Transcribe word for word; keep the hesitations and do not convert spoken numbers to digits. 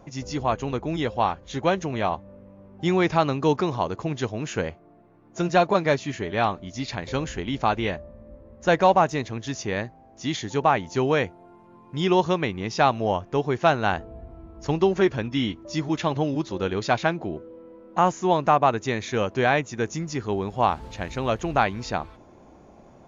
级计划中的工业化至关重要，因为它能够更好地控制洪水，增加灌溉蓄水量以及产生水力发电。在高坝建成之前，即使旧坝已就位，尼罗河每年夏末都会泛滥，从东非盆地几乎畅通无阻地流下山谷。阿斯旺大坝的建设对埃及的经济和文化产生了重大影响。